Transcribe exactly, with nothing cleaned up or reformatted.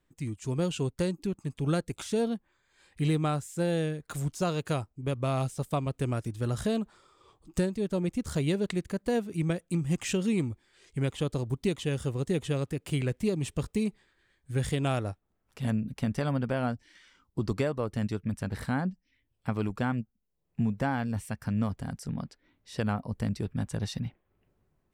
שהוא אומר שאותנטיות נטולת הקשר היא למעשה קבוצה ריקה בשפה מתמטית, ולכן אותנטיות אמיתית חייבת להתכתב עם, עם הקשרים, עם הקשר תרבותי, הקשר חברתי, הקשר הקהילתי, המשפחתי וכן הלאה. כן, כן, טלר מדבר על, הוא דוגל באותנטיות מצד אחד, אבל הוא גם מודע לסכנות העצומות של האותנטיות מהצד השני.